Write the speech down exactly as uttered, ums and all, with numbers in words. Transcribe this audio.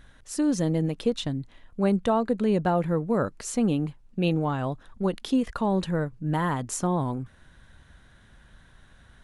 Susan, in the kitchen, went doggedly about her work, singing, meanwhile, what Keith called her mad song.